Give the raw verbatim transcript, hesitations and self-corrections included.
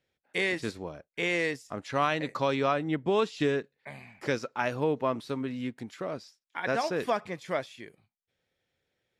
is Which is what is I'm trying to call you out in your bullshit because I hope I'm somebody you can trust. That's I don't it. fucking trust you.